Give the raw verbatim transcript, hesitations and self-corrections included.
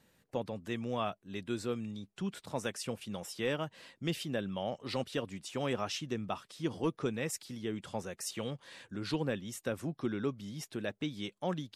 Pendant des mois, les deux hommes nient toute transaction financière, mais finalement, Jean-Pierre Duthian et Rachid Mbarki reconnaissent qu'il y a eu transaction. Le journaliste avoue que le lobbyiste l'a payé en liquide.